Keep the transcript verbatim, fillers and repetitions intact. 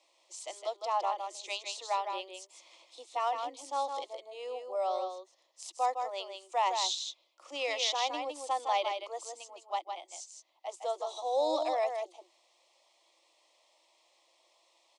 and looked out on his strange surroundings, he found himself in a new world, sparkling, fresh, clear, shining with sunlight and glistening with wetness, as though the whole earth had